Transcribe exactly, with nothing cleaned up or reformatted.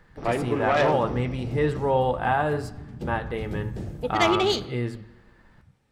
to see that role, and maybe his role as Matt Damon um, is